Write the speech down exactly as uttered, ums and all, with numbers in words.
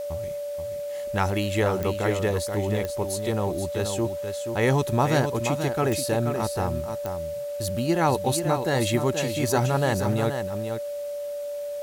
Nahlížel do každé stůně pod stěnou útesu a jeho tmavé oči těkaly sem a tam. Sbíral ostnaté živočichy zahnané na mělčí